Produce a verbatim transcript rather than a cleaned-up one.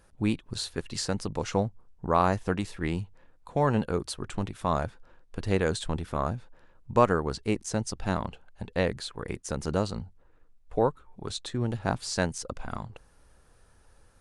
Wheat was fifty cents a bushel, rye thirty-three, corn and oats were twenty-five, potatoes twenty-five, butter was eight cents a pound, and eggs were eight cents a dozen. Pork was two and a half cents a pound.